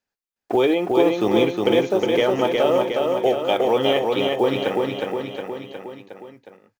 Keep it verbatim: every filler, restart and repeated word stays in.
Pueden consumir presas que han matado o carroñas que encuentran.